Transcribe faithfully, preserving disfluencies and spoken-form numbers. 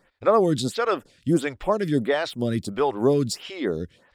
In other words, instead of using part of your gas money to build roads here